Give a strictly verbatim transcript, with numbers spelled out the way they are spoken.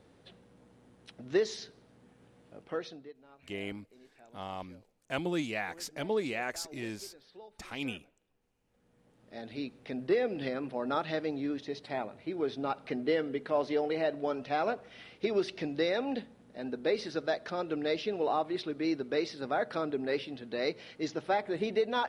This person did not game. Um, Emily Yaks. Emily Yaks is tiny. And he condemned him for not having used his talent. He was not condemned because he only had one talent. He was condemned, and the basis of that condemnation will obviously be the basis of our condemnation today, is the fact that he did not